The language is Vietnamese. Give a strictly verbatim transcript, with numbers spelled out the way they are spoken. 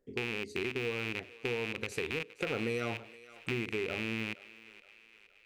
Cô nghệ sĩ, cô nhạc cô mà ca sĩ rất là mê ông, đi vì ông